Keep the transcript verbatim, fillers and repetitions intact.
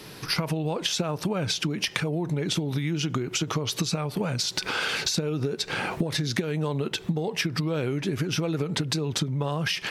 Travel Watch Southwest, which coordinates all the user groups across the Southwest, so that what is going on at Morchard Road, if it's relevant to Dilton Marsh,